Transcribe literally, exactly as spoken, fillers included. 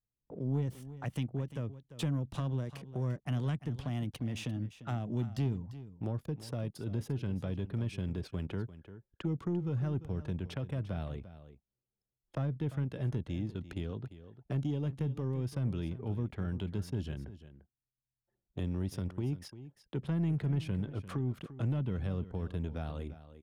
with, I think, what the general public or an elected planning commission uh, would do. Morfitt cites a decision by the commission this winter to approve a heliport into Chilkat Valley. Five different entities appealed, and the elected borough assembly overturned the decision. In recent weeks, the Planning Commission approved another heliport in the valley,